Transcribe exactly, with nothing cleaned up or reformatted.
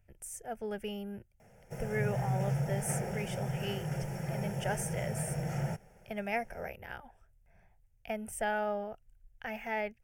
of living through all of this racial hate and injustice in America right now. And so I had